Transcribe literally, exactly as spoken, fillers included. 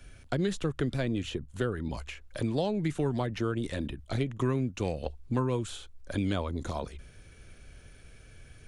I missed our companionship very much, and long before my journey ended, I had grown dull, morose, and melancholy.